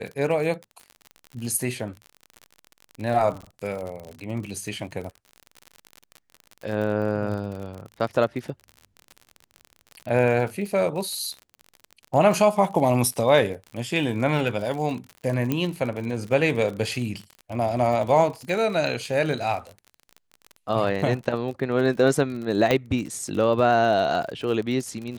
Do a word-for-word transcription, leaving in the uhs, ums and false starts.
ايه رأيك بلاي ستيشن؟ نلعب آه، جيمين بلاي ستيشن كده. أه... بتعرف تلعب فيفا؟ آه فيفا، بص. هو انا مش هعرف احكم على مستواي ماشي، لان انا اللي بلعبهم تنانين، فانا بالنسبه لي ب- بشيل. انا انا بقعد كده، انا شايل القعده. اه يعني انت ممكن نقول انت مثلا لعيب بيس اللي هو بقى شغل بيس يمين